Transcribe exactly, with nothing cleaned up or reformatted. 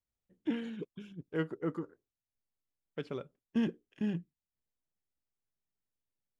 Eu, eu, pode falar.